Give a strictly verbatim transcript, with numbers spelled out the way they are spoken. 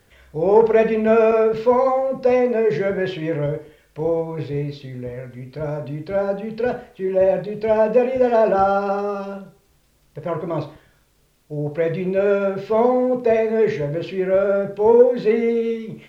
Auprès d'une fontaine, je me suis reposé sur l'air du tra, du tra, du tra, sur l'air du tra, derrière la la. La parole commence. Auprès d'une fontaine, je me suis reposé